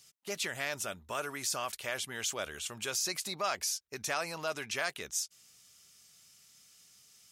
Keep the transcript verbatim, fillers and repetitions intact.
Get your hands on buttery soft cashmere sweaters from just sixty bucks, Italian leather jackets,